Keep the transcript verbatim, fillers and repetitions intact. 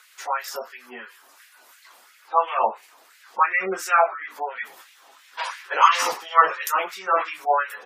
Try something new. Hello, my name is Zachary Boyle, and I was born in nineteen ninety-one